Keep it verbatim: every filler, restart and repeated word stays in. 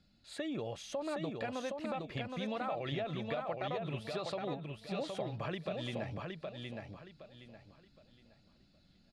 ସେଇ ଅସନା ଦୋକାନରେ ଥିବା ଫିମ୍ପି ମରା ଅଳିଆ ଲୁଗାପଟାର ଦୃଶ୍ୟ ସବୁ ମୁଁ ସମ୍ଭାଳି ପାରିଲି ନାହିଁ।